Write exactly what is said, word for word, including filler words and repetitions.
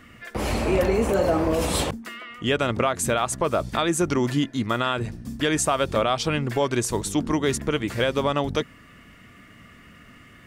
Jer izgledamo. Jedan brak se raspada, ali za drugi ima nade. Jelisaveta Orašanin bodri svog supruga iz prvih redova na utakmici.